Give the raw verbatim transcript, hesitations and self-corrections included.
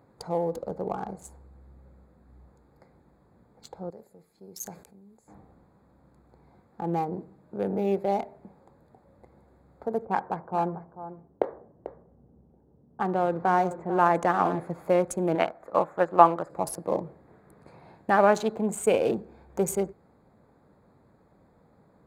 told otherwise. Just hold it for a few seconds. And then remove it. Put the cap back on. Back on. And are advised to lie down for thirty minutes or for as long as possible. Now, as you can see, this is